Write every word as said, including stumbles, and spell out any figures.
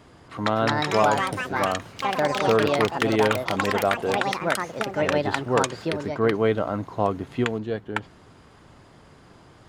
For mine, live, this is our third or fourth video I made about this. It's a great way to unclog the fuel injectors. It's a great way to unclog the fuel injectors.